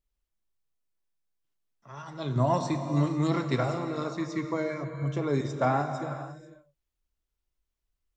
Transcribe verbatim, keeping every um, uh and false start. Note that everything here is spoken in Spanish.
Ah, ándale, no, sí, muy, muy retirado, ¿verdad? Sí, sí, fue mucha la distancia.